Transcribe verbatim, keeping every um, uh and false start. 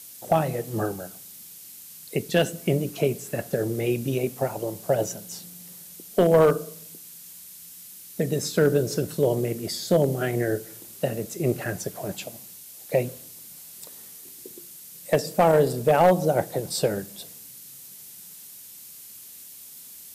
quiet murmur. It just indicates that there may be a problem present, or the disturbance in flow may be so minor that it's inconsequential, okay? As far as valves are concerned,